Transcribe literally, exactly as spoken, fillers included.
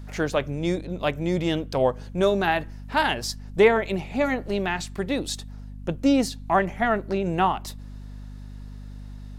structures like, nu like Nudient or Nomad has. They are inherently mass-produced, but these are inherently not.